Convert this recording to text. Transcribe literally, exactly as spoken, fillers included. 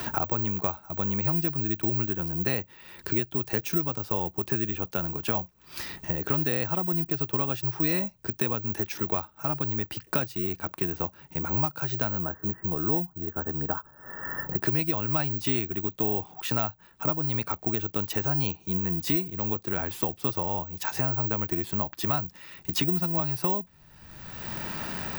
아버님과 아버님의 형제분들이 도움을 드렸는데 그게 또 대출을 받아서 보태드리셨다는 거죠. 예, 그런데 할아버님께서 돌아가신 후에 그때 받은 대출과 할아버님의 빚까지 갚게 돼서 막막하시다는 말씀이신 걸로 이해가 됩니다. 금액이 얼마인지 그리고 또 혹시나 할아버님이 갖고 계셨던 재산이 있는지 이런 것들을 알 수 없어서 자세한 상담을 드릴 수는 없지만 지금 상황에서